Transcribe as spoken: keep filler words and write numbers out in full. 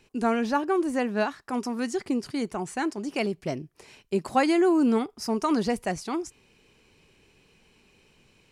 Dans le jargon des éleveurs, quand on veut dire qu'une truie est enceinte, on dit qu'elle est pleine. Et croyez-le ou non, son temps de gestation,